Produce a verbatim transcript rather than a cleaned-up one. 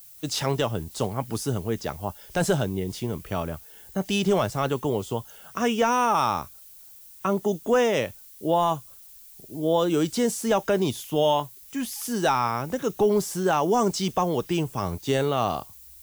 就腔调很重，他不是很会讲话，但是很年轻很漂亮。那第一天晚上他就跟我说，哎呀安姑贵，我我有一件事要跟你说，就是啊那个公司啊忘记帮我订房间了。